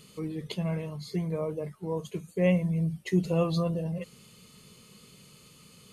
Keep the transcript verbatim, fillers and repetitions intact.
who is a Canadian singer that rose to fame in two thousand eight.